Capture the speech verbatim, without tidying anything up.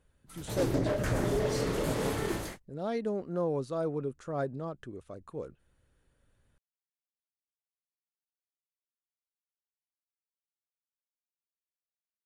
You said this. And I don't know as I would have tried not to if I could.